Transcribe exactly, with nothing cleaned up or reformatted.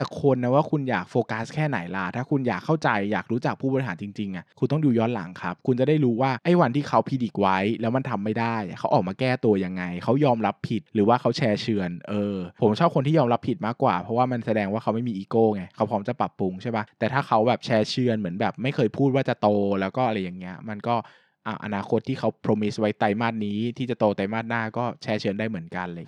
แต่คนนะว่าคุณอยากโฟกัสแค่ไหนล่ะถ้าคุณอยากเข้าใจอยากรู้จักผู้บริหารจริงๆอ่ะคุณต้องดูย้อนหลังครับคุณจะได้รู้ว่าไอ้วันที่เขาพิดิกไว้แล้วมันทำไม่ได้เขาออกมาแก้ตัวยังไงเขายอมรับผิดหรือว่าเขาแชร์เชือนเออผมชอบคนที่ยอมรับผิดมากกว่าเพราะว่ามันแสดงว่าเขาไม่มีอีโก้ไงเขาพร้อมจะปรับปรุงใช่ป่ะแต่ถ้าเขาแบบแชร์เชือนเหมือนแบบไม่เคยพูดว่าจะโตแล้วก็อะไรอย่างเงี้ยมันก็อ่ะอนาคตที่เขา promise ไว้ไตรมาสนี้ที่จะโตไตรมาสหน้าก็แชร์เชือนได้เหมือนกันเลย